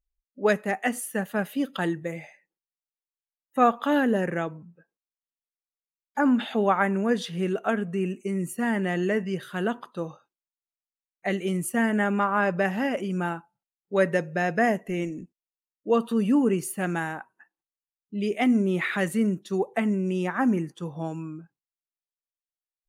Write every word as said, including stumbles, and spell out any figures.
وتأسف في قلبه، فقال الرب: أمحو عن وجه الأرض الإنسان الذي خلقته، الإنسان مع بهائم ودبابات وطيور السماء، لأني حزنت أني عملتهم.